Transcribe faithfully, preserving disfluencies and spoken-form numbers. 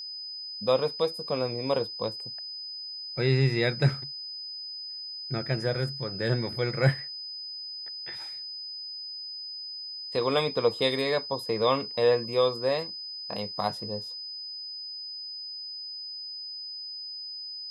Dos respuestas con la misma respuesta. Oye, sí es cierto. No alcancé a responder, me fue el ra. Según la mitología griega, Poseidón era el dios de... Está bien fáciles.